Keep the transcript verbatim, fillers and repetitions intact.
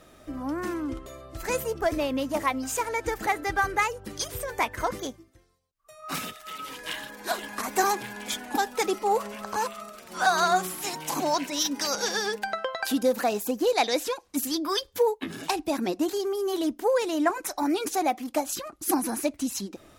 Mmh. Fraise Poney, meilleur ami Charlotte aux fraises de Bandai, ils sont à croquer. Attends, je crois que t'as des poux. Oh, oh, c'est trop dégueu. Tu devrais essayer la lotion Zigouille Pou. Elle permet d'éliminer les poux et les lentes en une seule application, sans insecticide.